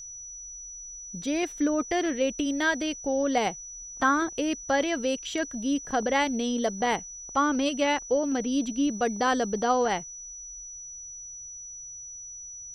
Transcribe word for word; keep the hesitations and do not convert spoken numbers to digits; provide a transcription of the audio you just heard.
जे floater retina दे कोल ऐ, तां एह् पर्यवेक्षक गी खबरै नेईं लब्भै, भामें गै ओह् मरीज गी बड्डा लभदा होऐ।